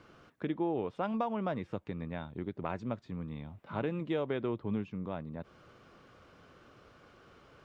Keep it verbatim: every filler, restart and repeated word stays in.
그리고 쌍방울만 있었겠느냐? 이게 또 마지막 질문이에요. 다른 기업에도 돈을 준 거 아니냐?